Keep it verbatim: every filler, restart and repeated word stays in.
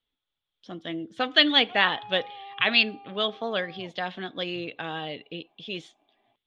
Something something like that, but, I mean, Will Fuller, he's definitely, uh, he he's